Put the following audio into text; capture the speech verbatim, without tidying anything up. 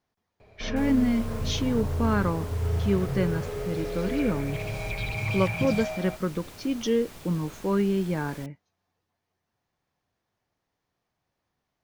Ŝajne ĉiu paro, kiu tenas teritorion, klopodas reproduktiĝi unufoje jare.